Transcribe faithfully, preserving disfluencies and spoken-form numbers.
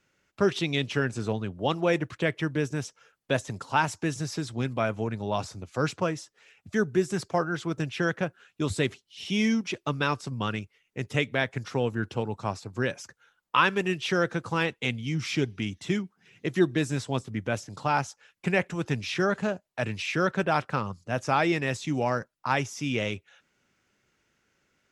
Purchasing insurance is only one way to protect your business. Best-in-class businesses win by avoiding a loss in the first place. If you're business partners with Insurica, you'll save huge amounts of money and take back control of your total cost of risk. I'm an Insurica client, and you should be too. If your business wants to be best in class, connect with Insurica at insurica dot com. That's I N S U R I C A